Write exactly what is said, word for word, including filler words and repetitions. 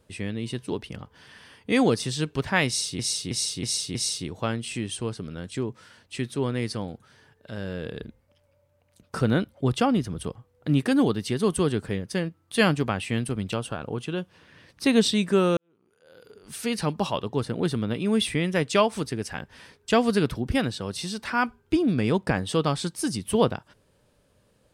学院的一些作品啊，因为我其实不太喜喜喜喜喜欢去说什么呢，就去做那种呃，可能我教你怎么做，你跟着我的节奏做就可以了，这样这样就把学员作品教出来了。我觉得这个是一个呃非常不好的过程。为什么呢？因为学员在交付这个产交付这个图片的时候，其实他并没有感受到是自己做的。